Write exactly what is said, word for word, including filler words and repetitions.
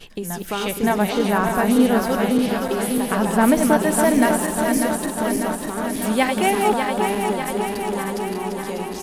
na všechna vaše zásadní rozhodnutí a zamyslete se nad tím, z jakého